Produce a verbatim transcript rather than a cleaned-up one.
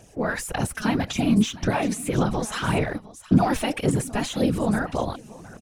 worse as climate change drives sea levels higher. Norfolk is especially vulnerable.